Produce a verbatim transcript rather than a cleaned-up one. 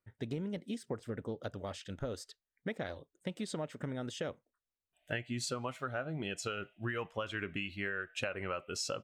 the gaming and esports vertical at the Washington Post. Mikhail, thank you so much for coming on the show. Thank you so much for having me. It's a real pleasure to be here chatting about this subject.